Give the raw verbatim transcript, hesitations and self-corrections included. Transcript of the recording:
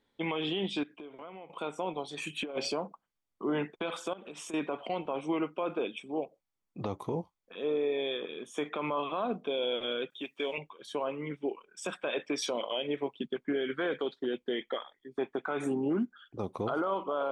Imagine, j'étais vraiment présent dans une situation où une personne essayait d'apprendre à jouer le padel, tu vois. D'accord. Et ses camarades euh, qui étaient en- sur un niveau, certains étaient sur un niveau qui était plus élevé, d'autres qui étaient, ca- ils étaient quasi nuls. D'accord. Alors, euh,